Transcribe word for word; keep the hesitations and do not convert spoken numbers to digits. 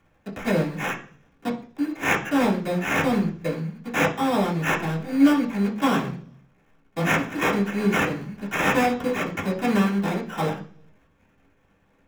a poem, a something, something, it's all understand, and none can define. What is the conclusion that circles the paper man by color?